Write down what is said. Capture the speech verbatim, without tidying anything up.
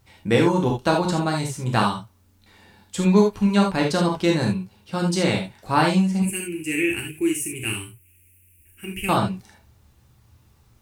매우 높다고 전망했습니다. 중국 풍력 발전 업계는 현재 과잉 생산 문제를 안고 있습니다. 한편